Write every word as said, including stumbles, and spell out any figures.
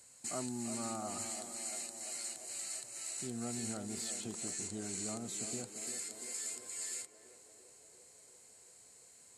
I'm uh, being running here on this particular here, to be honest with you.